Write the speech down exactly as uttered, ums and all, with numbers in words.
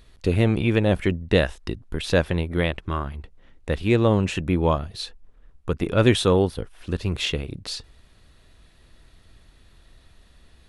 To him even after death did Persephone grant mind, that he alone should be wise, but the other souls are flitting shades.